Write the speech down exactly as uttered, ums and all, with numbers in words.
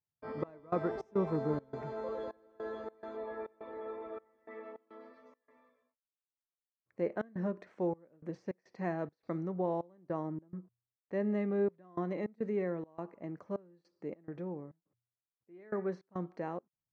by Robert Silverberg. They unhooked four of the six tabs from the wall and donned them. Then they moved on into the airlock and closed the inner door. The air was pumped out